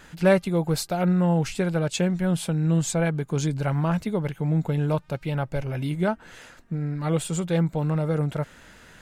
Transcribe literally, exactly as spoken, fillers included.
Atletico quest'anno uscire dalla Champions non sarebbe così drammatico, perché comunque è in lotta piena per la Liga, mm, allo stesso tempo non avere un tra-